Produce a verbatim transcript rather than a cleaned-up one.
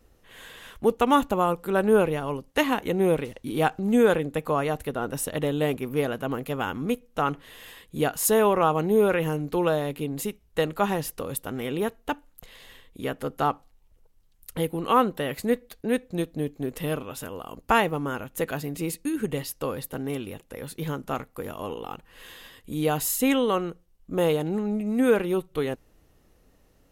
Mutta mahtavaa on kyllä nyöriä ollut tehdä, ja, nyöriä, ja nyörin tekoa jatketaan tässä edelleenkin vielä tämän kevään mittaan. Ja seuraava nyörihän tuleekin sitten kahdestoista neljättä Ja tota, ei kun anteeksi, nyt, nyt, nyt, nyt, nyt herrasella on päivämäärät sekaisin, siis yhdestoista neljättä jos ihan tarkkoja ollaan. Ja silloin meidän nyörijuttujen